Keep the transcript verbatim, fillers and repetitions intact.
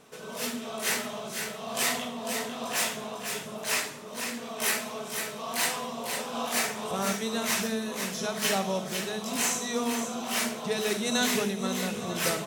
فهمیدم که امشب جواب بده نیستی و گلگی نکنی من نخوندم.